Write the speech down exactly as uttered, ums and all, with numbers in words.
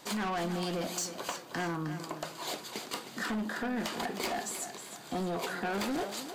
how I made it um, kind of curved like this. And you'll curve it